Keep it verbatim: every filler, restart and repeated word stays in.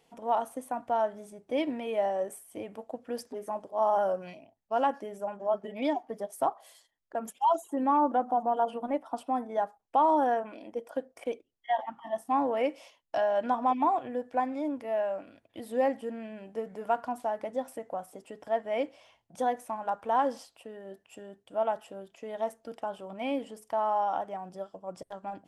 endroits assez sympas à visiter, mais euh, c'est beaucoup plus des endroits, euh, voilà, des endroits de nuit, on peut dire ça. Comme ça, sinon, ben, pendant la journée, franchement, il n'y a pas euh, des trucs hyper intéressants, oui. Euh, normalement, le planning euh, usuel d'une, de, de vacances à Agadir, c'est quoi? C'est tu te réveilles, direction la plage, tu, tu, tu- voilà, tu, tu y restes toute la journée jusqu'à, allez, on dire, on va dire